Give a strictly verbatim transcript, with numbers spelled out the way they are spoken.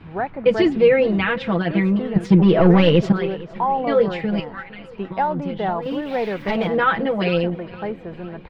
It's just very natural that there needs to be a way to like really truly organize the L D Bell Blue Raider band, and not in a way places in the